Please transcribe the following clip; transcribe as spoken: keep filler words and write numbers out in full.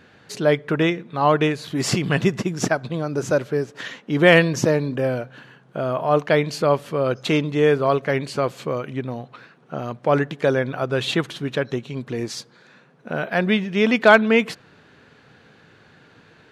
It's like today, nowadays, we see many things happening on the surface, events and uh, uh, all kinds of uh, changes, all kinds of, uh, you know, uh, political and other shifts which are taking place. Uh, and we really can't make